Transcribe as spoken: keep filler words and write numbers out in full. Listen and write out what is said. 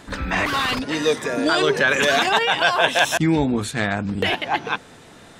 Come on. You looked at it. One, I looked at it. Really? Oh, you almost had me.